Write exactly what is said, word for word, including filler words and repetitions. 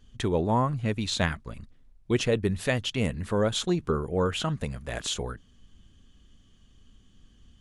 to a long, heavy sapling, which had been fetched in for a sleeper or something of that sort.